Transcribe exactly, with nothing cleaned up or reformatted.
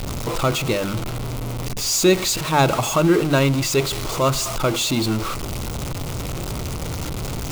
touch again. Six had one hundred ninety-six plus touch season.